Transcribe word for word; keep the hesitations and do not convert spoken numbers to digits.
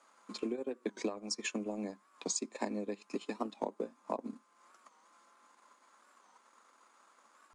Kontrolleure beklagen sich schon lange, dass sie keine rechtliche Handhabe haben.